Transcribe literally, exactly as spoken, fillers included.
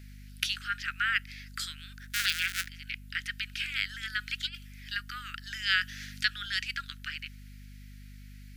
ขีดความสามารถของหน่วยงานอื่นเนี่ยอาจจะเป็นแค่เรือลำเล็กๆแล้วก็เรือจำนวนเรือที่ต้องออกไปเนี่ย